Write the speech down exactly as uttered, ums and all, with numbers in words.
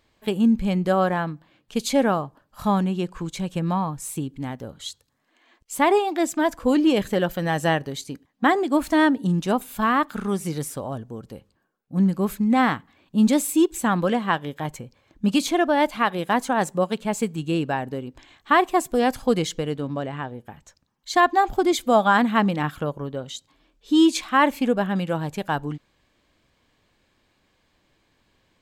این پندارم که چرا خانه کوچک ما سیب نداشت. سر این قسمت کلی اختلاف نظر داشتیم. من میگفتم اینجا فقر رو زیر سوال برده. اون میگفت نه، اینجا سیب سمبل حقیقته. میگه چرا باید حقیقت رو از باغ کس دیگه‌ای برداریم؟ هر کس باید خودش بره دنبال حقیقت. شبنم خودش واقعا همین اخلاق رو داشت. هیچ حرفی رو به همین راحتی قبول